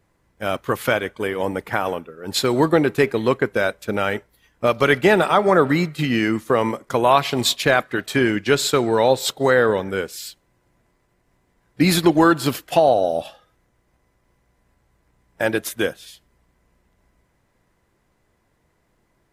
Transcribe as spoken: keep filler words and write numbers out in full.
uh, prophetically on the calendar. And so we're going to take a look at that tonight. Uh, but again, I want to read to you from Colossians chapter two, just so we're all square on this. These are the words of Paul, and it's this.